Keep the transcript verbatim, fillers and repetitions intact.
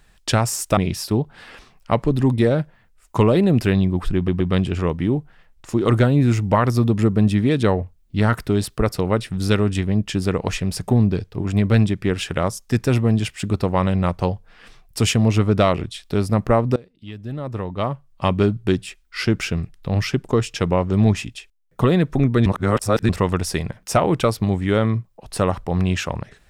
czas sta w miejscu, a po drugie w kolejnym treningu, który będziesz robił, twój organizm już bardzo dobrze będzie wiedział, jak to jest pracować w zero przecinek dziewięć czy zero przecinek osiem sekundy. To już nie będzie pierwszy raz. Ty też będziesz przygotowany na to, co się może wydarzyć. To jest naprawdę jedyna droga, aby być szybszym. Tą szybkość trzeba wymusić. Kolejny punkt będzie kontrowersyjny. Cały czas mówiłem o celach pomniejszonych.